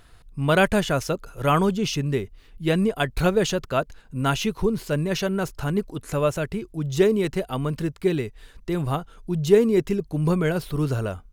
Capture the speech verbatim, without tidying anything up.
मराठा शासक राणोजी शिंदे यांनी अठराव्या शतकात नाशिकहून संन्याशांना स्थानिक उत्सवासाठी उज्जैन येथे आमंत्रित केले तेव्हा उज्जैन येथील कुंभमेळा सुरू झाला.